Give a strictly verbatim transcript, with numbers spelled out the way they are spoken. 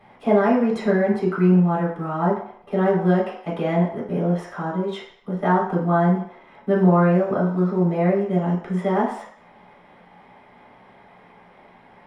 Can I return to Greenwater Broad? Can I look again at the bailiff's cottage without the one memorial of little Mary that I possess?